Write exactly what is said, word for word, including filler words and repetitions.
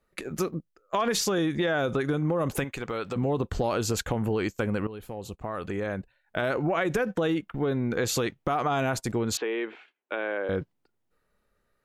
the, honestly, yeah, like the more I'm thinking about it, the more the plot is this convoluted thing that really falls apart at the end. Uh, what I did like when it's like Batman has to go and save uh,